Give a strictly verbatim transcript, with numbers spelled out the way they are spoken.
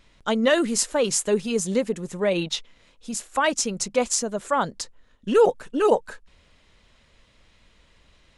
I know his face, though he is livid with rage. He's fighting to get to the front. Look, look!